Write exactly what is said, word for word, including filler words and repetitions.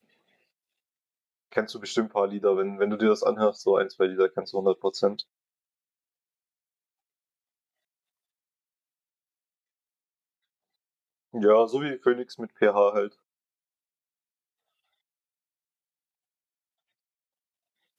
Kennst du bestimmt ein paar Lieder, wenn, wenn du dir das anhörst, so ein, zwei Lieder kennst du hundert Prozent. Ja, so wie Phoenix mit P H halt.